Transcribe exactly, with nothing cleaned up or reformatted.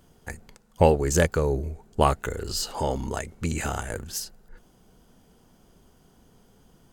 I always echo lockers home like beehives.